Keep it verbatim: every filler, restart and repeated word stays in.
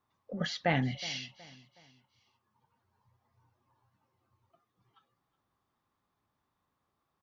or Spanish.